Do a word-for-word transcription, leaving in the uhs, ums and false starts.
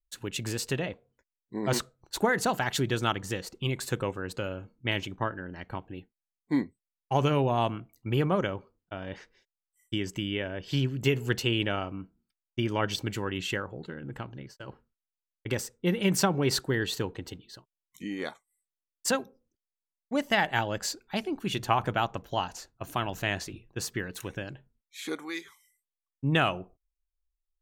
which exists today. Mm-hmm. Uh, Square itself actually does not exist. Enix took over as the managing partner in that company. Hmm. Although um, Miyamoto, uh, he is the uh, he did retain um, the largest majority shareholder in the company. So I guess in, in some ways, Square still continues on. Yeah. So with that, Alex, I think we should talk about the plot of Final Fantasy: The Spirits Within. Should we? No.